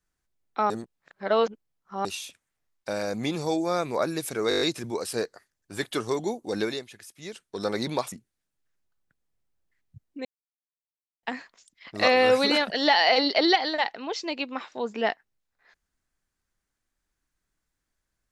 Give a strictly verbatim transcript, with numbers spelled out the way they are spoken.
اه تمام. خلاص. ها. ماشي. آه مين هو مؤلف رواية البؤساء؟ فيكتور هوجو ولا ويليام شكسبير ولا نجيب محفوظ؟ لا. آه ويليام، لا لا لا، مش نجيب محفوظ، لا.